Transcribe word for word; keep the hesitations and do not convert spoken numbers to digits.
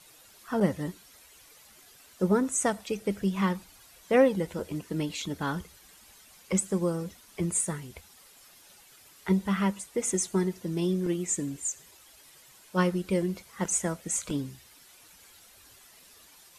However, the one subject that we have very little information about is the world inside. And perhaps this is one of the main reasons why we don't have self-esteem.